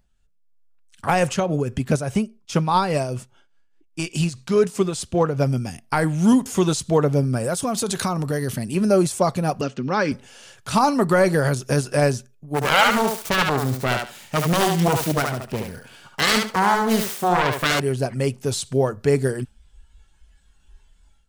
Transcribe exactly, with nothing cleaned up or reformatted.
I have trouble with, because I think Chimaev, it, he's good for the sport of M M A. I root for the sport of M M A. That's why I'm such a Conor McGregor fan. Even though he's fucking up left and right, Conor McGregor has, has, has whatever troubles and stuff, has made more feel that much bigger. I'm always for fighters that make the sport bigger.